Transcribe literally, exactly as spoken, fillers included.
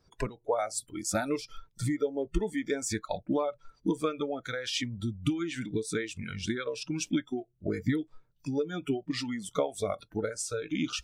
que parou quase dois anos devido a uma providência cautelar, levando a um acréscimo de dois vírgula seis milhões de euros, como explicou o edil, que lamentou o prejuízo causado por essa irresponsabilidade.